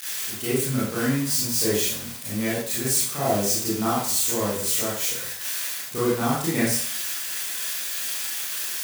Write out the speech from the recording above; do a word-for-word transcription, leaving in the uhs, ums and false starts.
It gave him a burning sensation, and yet, to his surprise, it did not destroy the structure. Though it knocked against